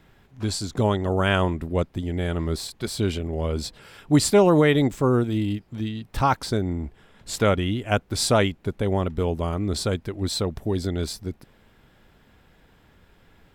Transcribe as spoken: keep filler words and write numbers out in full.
this is going around what the unanimous decision was. We still are waiting for the the toxin study at the site that they want to build on, the site that was so poisonous that